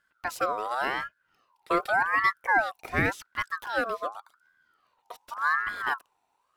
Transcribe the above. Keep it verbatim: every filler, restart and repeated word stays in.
असलिए क्योंकि उन्होंने कोई खास प्रतिक्रिया नहीं दी। इतनी मेहनत